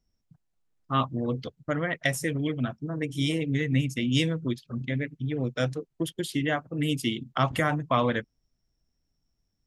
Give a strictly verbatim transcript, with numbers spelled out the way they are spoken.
हाँ वो तो, पर मैं ऐसे रूल बनाता हूँ ना, देखिए ये मुझे नहीं चाहिए, ये मैं पूछ रहा हूँ कि अगर ये होता तो कुछ कुछ चीजें आपको नहीं चाहिए, आपके हाथ में पावर है।